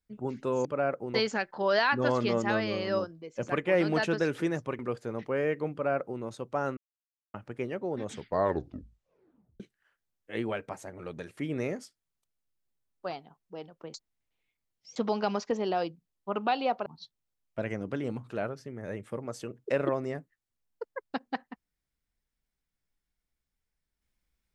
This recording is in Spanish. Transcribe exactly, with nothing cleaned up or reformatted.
punto comprar uno. Se sacó datos, No, quién no, no, sabe no, de no, no. dónde. Se Es porque sacó hay unos muchos datos. delfines, por ejemplo, usted no puede comprar un oso panda más pequeño con un oso pardo. E igual pasa con los delfines. Bueno, bueno, pues supongamos que se la doy por válida para... Para que no peleemos, claro, si me da información errónea.